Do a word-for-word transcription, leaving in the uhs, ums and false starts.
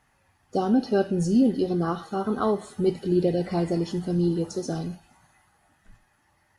Damit hörten sie und ihre Nachfahren auf, Mitglieder der kaiserlichen Familie zu sein.